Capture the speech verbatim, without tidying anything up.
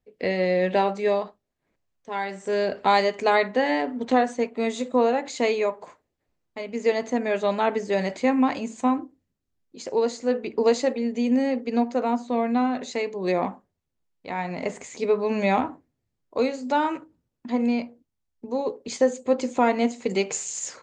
e, radyo tarzı aletlerde bu tarz teknolojik olarak şey yok. Hani biz yönetemiyoruz, onlar bizi yönetiyor ama insan işte ulaşılabi- ulaşabildiğini bir noktadan sonra şey buluyor. Yani eskisi gibi bulmuyor. O yüzden hani bu işte Spotify, Netflix,